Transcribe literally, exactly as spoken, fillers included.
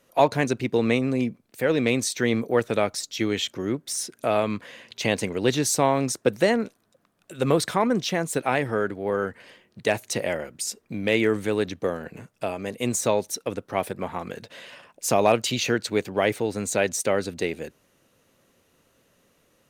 all kinds of people, mainly fairly mainstream Orthodox Jewish groups, um, chanting religious songs. But then the most common chants that I heard were "Death to Arabs," "May your village burn," um, an insult of the Prophet Muhammad. Saw a lot of T-shirts with rifles inside Stars of David.